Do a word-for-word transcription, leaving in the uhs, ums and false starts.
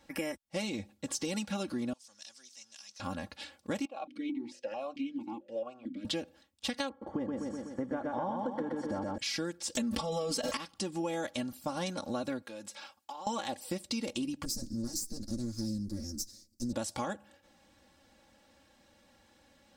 Hey, it's Danny Pellegrino from Everything Iconic. Ready to upgrade your style game without blowing your budget? Check out Quince. They've got all the good stuff. Shirts and polos, activewear, and fine leather goods, all at fifty to eighty percent less than other high-end brands. And the best part?